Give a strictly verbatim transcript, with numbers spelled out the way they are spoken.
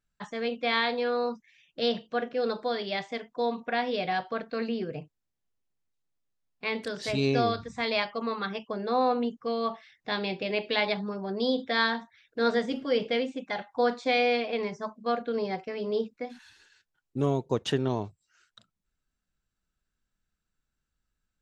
hace veinte años es porque uno podía hacer compras y era puerto libre. Entonces todo Sí, te salía como más económico, también tiene playas muy bonitas. No sé si pudiste visitar Coche en esa oportunidad que viniste. no, Coche no.